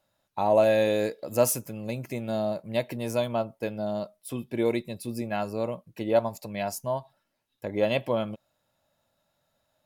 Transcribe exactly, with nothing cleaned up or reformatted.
Ale zase ten LinkedIn, mňa keď nezaujíma ten cud, prioritne cudzí názor, keď ja mám v tom jasno, tak ja nepoviem,